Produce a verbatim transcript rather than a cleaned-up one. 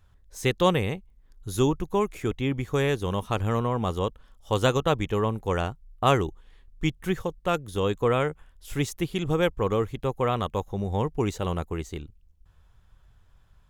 চেতনে যৌতুকৰ ক্ষতিৰ বিষয়ে জনসাধাৰণৰ মাজত সজাগতা বিতৰণ কৰা আৰু পিতৃসত্তাক জয় কৰাৰ সৃষ্টিশীলভাৱে প্ৰদৰ্শিত কৰা নাটকসমূহৰ পৰিচালনা কৰিছিল।